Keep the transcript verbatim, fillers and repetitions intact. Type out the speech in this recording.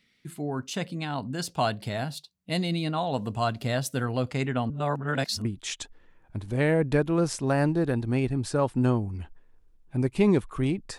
for checking out this podcast and any and all of the podcasts that are located on the Arborx reached, and there Daedalus landed and made himself known. And the king of Crete,